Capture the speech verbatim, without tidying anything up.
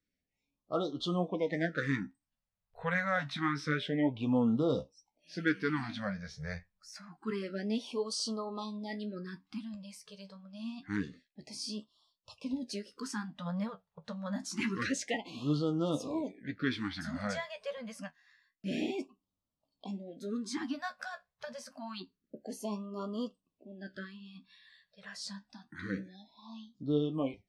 あれ、うちの子だけなんか変。これが一番最初の疑問で、すべての始まりですね。そう、これはね、表紙の漫画にもなってるんですけれどもね。はい。私、竹野内由紀子さんとはね、お友達で昔から。偶然ね、そうびっくりしましたけど、存じ上げてるんですが、ね、あの、存じ上げなかったです。こういうお子さんがね、こんな大変でいらっしゃったっていうのは。はい。で、まあ、